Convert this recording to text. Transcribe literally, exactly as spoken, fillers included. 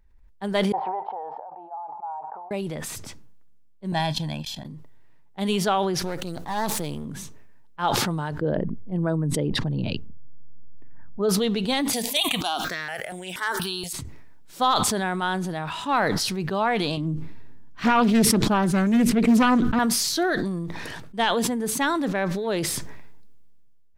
and that his riches are beyond my greatest imagination. And he's always working all things out for my good in Romans eight twenty-eight. Well, as we begin to think about that, and we have these thoughts in our minds and our hearts regarding how he supplies our needs, because I'm I'm certain that within the sound of our voice,